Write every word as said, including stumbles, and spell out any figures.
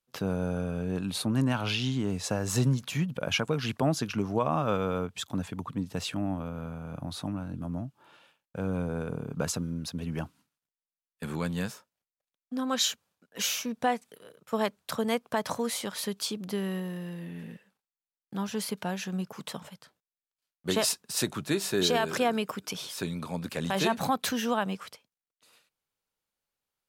euh, son énergie et sa zénitude, à chaque fois que j'y pense et que je le vois, euh, puisqu'on a fait beaucoup de méditation euh, ensemble à des moments, euh, bah, ça, me, ça me fait du bien. Et vous, Agnès ? Non, moi, je, je suis pas, pour être honnête, pas trop sur ce type de... Non, je sais pas, je m'écoute, en fait. Mais j'ai, s'écouter, c'est... J'ai appris à m'écouter. C'est une grande qualité. Enfin, j'apprends toujours à m'écouter.